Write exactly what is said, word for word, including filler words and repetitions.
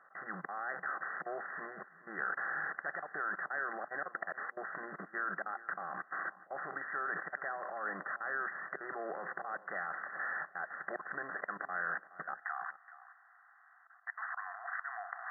to buy Full Sneak gear. Check out their entire lineup at full sneak gear dot com. Also be sure to check out our entire stable of podcasts at sportsmans empire dot com.